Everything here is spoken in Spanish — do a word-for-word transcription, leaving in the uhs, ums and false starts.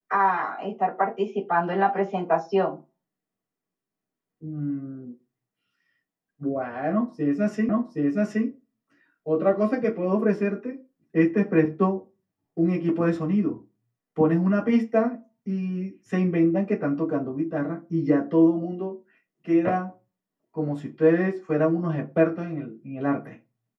a estar participando en la presentación. Mm, bueno, si es así, ¿no? Si es así. Otra cosa que puedo ofrecerte es te presto un equipo de sonido. Pones una pista y se inventan que están tocando guitarra y ya todo el mundo queda como si ustedes fueran unos expertos en el, en el arte.